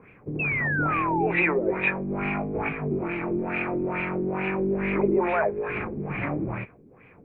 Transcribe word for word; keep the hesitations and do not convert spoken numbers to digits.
Easy right. Medium left.